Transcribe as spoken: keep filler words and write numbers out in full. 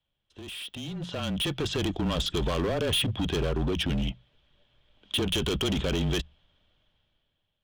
Știința începe să recunoască valoarea și puterea rugăciunii. Cercetătorii care investigează